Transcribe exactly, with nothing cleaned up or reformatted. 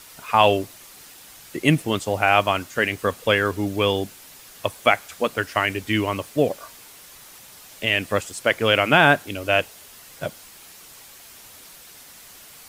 how the influence will have on trading for a player who will affect what they're trying to do on the floor. And for us to speculate on that, you know, that, that